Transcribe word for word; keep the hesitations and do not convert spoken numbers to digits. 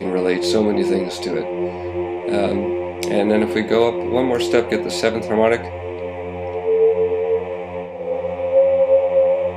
can relate so many things to it. Um, and then if we go up one more step, get the seventh harmonic.